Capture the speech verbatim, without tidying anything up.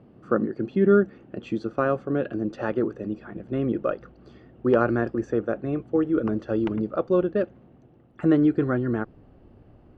from your computer and choose a file from it, and then tag it with any kind of name you'd like. We automatically save that name for you and then tell you when you've uploaded it, and then you can run your map